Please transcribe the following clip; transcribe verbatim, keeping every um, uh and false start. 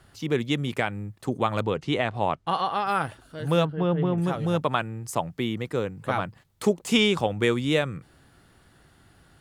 ที่เบลเยียมมีการถูกวางระเบิดที่แอร์พอร์ตอ๋อๆๆเมื่อเมื่อเมื่อเมื่อประมาณสองปีไม่เกินประมาณทุกที่ของเบลเยียม